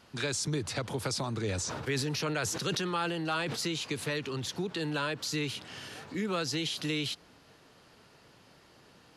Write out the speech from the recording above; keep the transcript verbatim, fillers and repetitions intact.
Kongress mit, Herr Professor Andreas? Wir sind schon das dritte Mal in Leipzig, gefällt uns gut in Leipzig, übersichtlich.